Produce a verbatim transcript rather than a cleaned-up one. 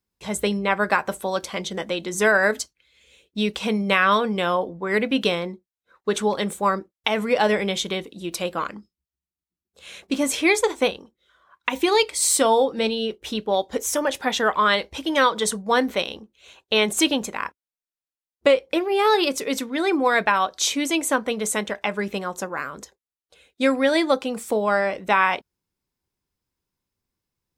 because they never got the full attention that they deserved, you can now know where to begin, which will inform every other initiative you take on. Because here's the thing. I feel like so many people put so much pressure on picking out just one thing and sticking to that. But in reality, it's, it's really more about choosing something to center everything else around. You're really looking for that